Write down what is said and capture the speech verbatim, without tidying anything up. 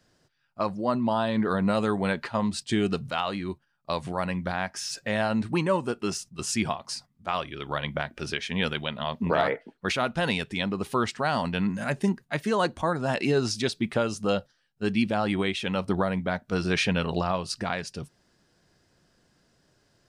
of one mind or another when it comes to the value of running backs. And we know that this, the Seahawks value the running back position. You know, they went out and right. got Rashad Penny at the end of the first round. And I think, I feel like part of that is just because the, the devaluation of the running back position, it allows guys to